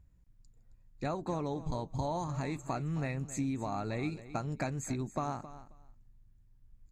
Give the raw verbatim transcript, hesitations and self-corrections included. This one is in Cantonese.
有個老婆婆喺粉嶺志華里等緊小巴，